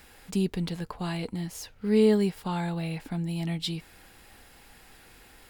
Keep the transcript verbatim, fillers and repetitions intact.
deep into the quietness, really far away from the energy.